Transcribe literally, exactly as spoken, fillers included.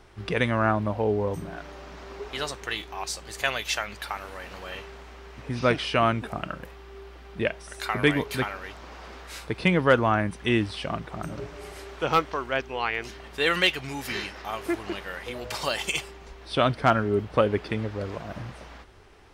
getting around the whole world map. He's also pretty awesome. He's kind of like Sean Connery in a way. He's like Sean Connery. Yes. Connery, the, big, Connery. The, the king of red lions is Sean Connery. The hunt for Red Lion. If they ever make a movie of Wind Waker, he will play. Sean Connery would play the king of red lions.